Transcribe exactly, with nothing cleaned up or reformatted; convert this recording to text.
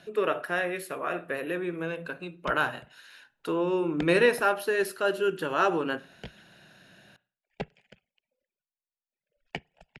तो रखा है, ये सवाल पहले भी मैंने कहीं पढ़ा है। तो मेरे हिसाब से इसका जो जवाब होना